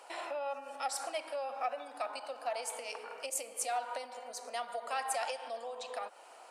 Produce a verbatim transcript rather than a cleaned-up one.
Aș spune că avem un capitol care este esențial pentru, cum spuneam, vocația etnologică.